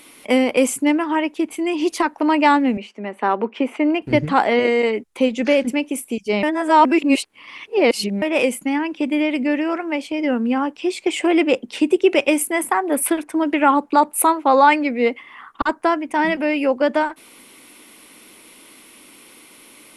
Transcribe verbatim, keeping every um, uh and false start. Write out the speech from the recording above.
Eee, esneme hareketini hiç aklıma gelmemişti mesela. Bu Hı kesinlikle hı. ta eee, tecrübe etmek isteyeceğim. Böyle esneyen kedileri görüyorum ve şey diyorum, "Ya, keşke şöyle bir kedi gibi esnesem de sırtımı bir rahatlatsam." falan gibi. Hatta bir tane böyle yogada